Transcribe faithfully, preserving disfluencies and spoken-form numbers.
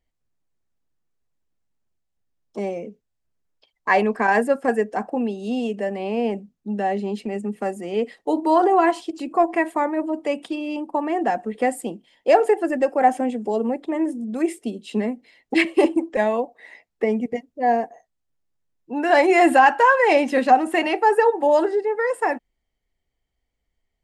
É. Aí, no caso, eu fazer a comida, né? Da gente mesmo fazer. O bolo, eu acho que de qualquer forma eu vou ter que encomendar, porque assim, eu não sei fazer decoração de bolo, muito menos do Stitch, né? Então, tem que deixar. Não, exatamente, eu já não sei nem fazer um bolo de aniversário.